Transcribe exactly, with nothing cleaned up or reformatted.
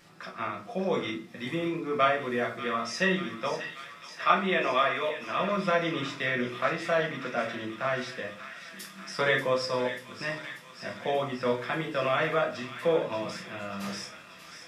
講義リビングバイブル訳では正義と神への愛をなおざりにしているパリサイ人たちに対して、それこそね、公義と神との愛は実行